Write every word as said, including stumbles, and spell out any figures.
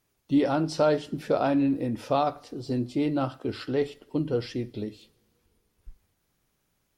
Die Anzeichen für einen Infarkt sind je nach Geschlecht unterschiedlich.